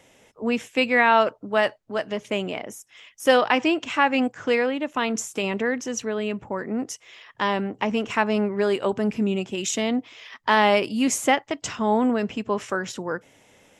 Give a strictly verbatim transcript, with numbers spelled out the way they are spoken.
we figure out what, what the thing is. So I think having clearly defined standards is really important. Um, I think having really open communication, uh, you set the tone when people first work